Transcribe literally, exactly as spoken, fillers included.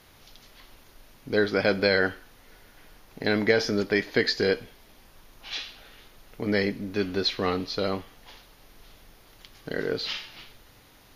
There's the head there. And I'm guessing that they fixed it when they did this run, so there it is.